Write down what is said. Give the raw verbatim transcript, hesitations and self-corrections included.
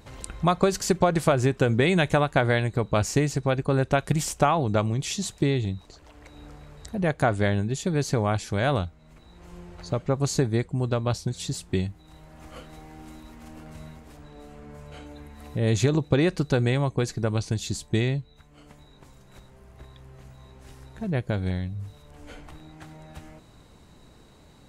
Uma coisa que você pode fazer também, naquela caverna que eu passei, você pode coletar cristal, dá muito X P, gente. Cadê a caverna? Deixa eu ver se eu acho ela. Só pra você ver como dá bastante X P. É, gelo preto também é uma coisa que dá bastante X P. Cadê a caverna?